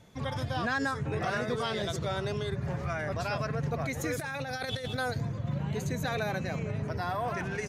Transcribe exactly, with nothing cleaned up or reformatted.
ना ना दुकान है, दुकान है मेरे को बराबर में। तो किस चीज से आग लगा रहे थे इतना, किस चीज से आग लगा रहे थे आप बताओ? दिल्ली